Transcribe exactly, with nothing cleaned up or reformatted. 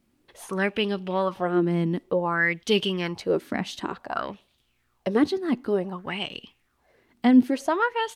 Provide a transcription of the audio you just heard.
slurping a bowl of ramen, or digging into a fresh taco. Imagine that going away. And for some of us,